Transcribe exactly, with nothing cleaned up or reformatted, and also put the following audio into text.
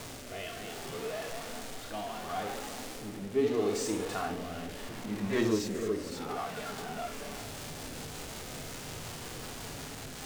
Bam, look at that. It's gone, right? You can visually see the timeline. You can visually see the frequency drop down to nothing.